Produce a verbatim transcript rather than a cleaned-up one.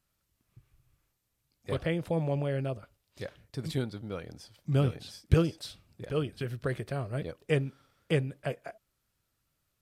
Yeah. We're paying for them one way or another. Yeah, to the tunes of millions. Millions. Millions. Billions. Yes. Yeah. Billions, if you break it down, right? Yep. And and I,